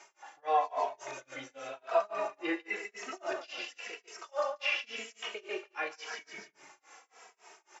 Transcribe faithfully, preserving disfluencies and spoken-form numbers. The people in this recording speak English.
raw in the freezer. Cause it, it, it's not a cheesecake. It's called cheesecake ice cream.